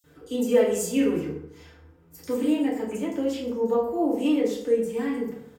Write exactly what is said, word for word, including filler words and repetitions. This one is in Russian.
идеализирую, в то время как где-то очень глубоко уверен, что идеален